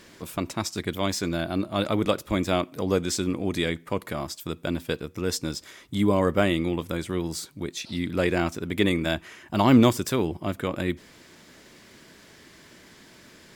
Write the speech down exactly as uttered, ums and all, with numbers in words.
Fantastic advice in there. And I, I would like to point out, although this is an audio podcast for the benefit of the listeners, you are obeying all of those rules which you laid out at the beginning there. And I'm not at all. I've got a